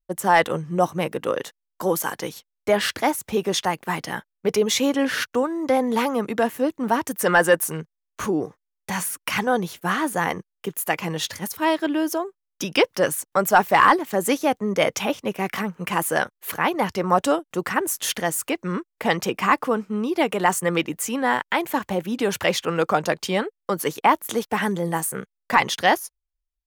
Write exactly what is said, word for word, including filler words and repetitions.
Zeit und noch mehr Geduld. Großartig. Der Stresspegel steigt weiter. Mit dem Schädel stundenlang im überfüllten Wartezimmer sitzen. Puh, das kann doch nicht wahr sein. Gibt's da keine stressfreiere Lösung? Die gibt es. Und zwar für alle Versicherten der Techniker Krankenkasse. Frei nach dem Motto, du kannst Stress skippen, können T K-Kunden niedergelassene Mediziner einfach per Videosprechstunde kontaktieren und sich ärztlich behandeln lassen. Kein Stress?